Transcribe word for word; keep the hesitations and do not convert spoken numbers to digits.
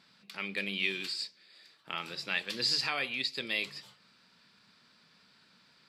I'm going to use um, this knife. And this is how I used to make